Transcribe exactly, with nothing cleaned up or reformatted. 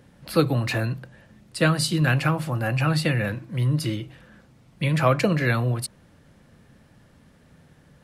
字拱辰，江西南昌府南昌县人，民籍，明朝政治人物。